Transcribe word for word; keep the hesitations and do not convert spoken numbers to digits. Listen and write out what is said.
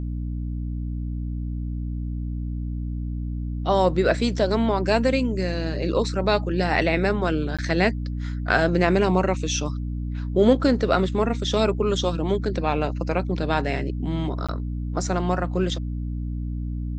اه، بيبقى فيه تجمع جاذرينج، الأسرة بقى كلها، العمام والخالات. آه، بنعملها مرة في الشهر. وممكن تبقى مش مرة في الشهر كل شهر، ممكن تبقى على فترات متباعدة يعني م- مثلا مرة كل شهر.